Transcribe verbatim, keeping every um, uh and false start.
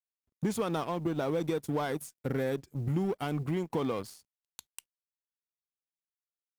This one na umbrella wey get white, red, blue and green colors.